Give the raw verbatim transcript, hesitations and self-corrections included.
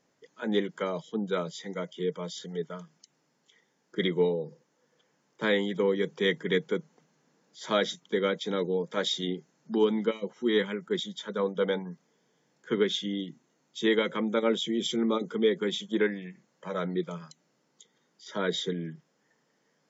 아닐까 혼자 생각해 봤습니다. 그리고 다행히도 여태 그랬듯 사십 대가 지나고 다시 무언가 후회할 것이 찾아온다면 그것이 제가 감당할 수 있을 만큼의 것이기를 바랍니다. 사실